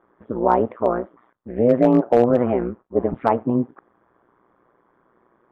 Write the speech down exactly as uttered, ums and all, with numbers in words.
the white horse rearing over him with a frightening